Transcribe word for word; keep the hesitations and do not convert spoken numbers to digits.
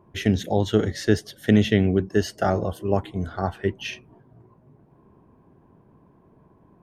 Variations also exist finishing with this style of locking half-hitch.